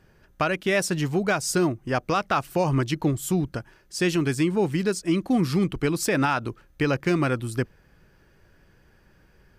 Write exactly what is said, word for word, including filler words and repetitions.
para que essa divulgação e a plataforma de consulta sejam desenvolvidas em conjunto pelo Senado, pela Câmara dos Deputados